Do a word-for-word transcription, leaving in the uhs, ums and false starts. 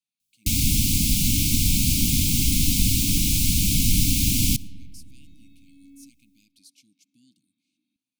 Ex-Family Care at Second Baptist Church Boulder